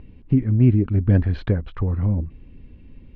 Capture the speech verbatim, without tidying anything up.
He immediately bent his steps toward home.